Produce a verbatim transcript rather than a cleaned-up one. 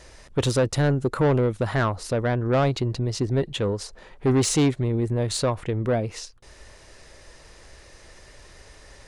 But as I turned the corner of the house, I ran right into Missus Mitchell's, who received me with no soft embrace.